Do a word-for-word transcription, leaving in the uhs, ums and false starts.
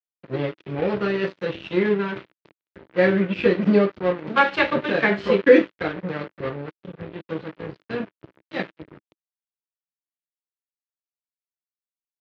Nie, młoda jesteś, silna. Ja już dzisiaj gniotłam. Babcia kopytka dzisiaj. Kopytka gniotłam. Będzie to za ten sklep? Jak to?